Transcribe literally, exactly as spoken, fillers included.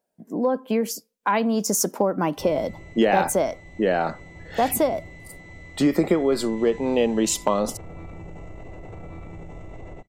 look, you're, I need to support my kid. Yeah. That's it. Yeah. That's it. Do you think it was written in response